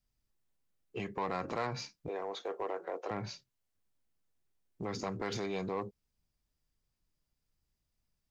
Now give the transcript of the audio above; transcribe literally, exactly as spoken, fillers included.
Y por atrás, digamos que por acá atrás, lo están persiguiendo